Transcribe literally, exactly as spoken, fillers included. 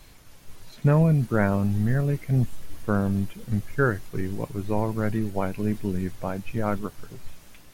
Snow and Brown merely confirmed empirically what was already widely believed by geographers.